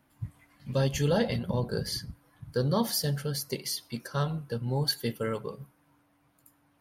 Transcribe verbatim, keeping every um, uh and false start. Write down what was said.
By July and August, the north-central states become the most favorable.